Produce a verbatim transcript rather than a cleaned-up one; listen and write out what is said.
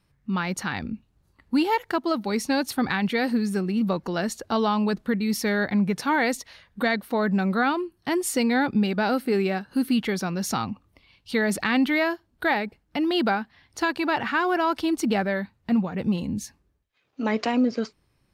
My Time. We had a couple of voice notes from Andrea, who's the lead vocalist, along with producer and guitarist Greg Ford Nungaram and singer Meba Ophelia, who features on the song. Here is Andrea, Greg, and Meba talking about how it all came together and what it means. My Time is a